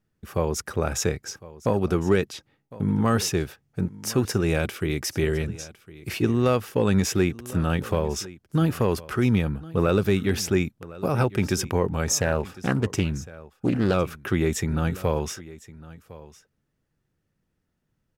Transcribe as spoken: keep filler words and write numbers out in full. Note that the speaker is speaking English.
Falls classics, all with a rich, immersive, and totally ad-free experience. If you love falling asleep to Nightfalls, Nightfalls Premium will elevate your sleep while helping to support myself and the team. We love creating Nightfalls.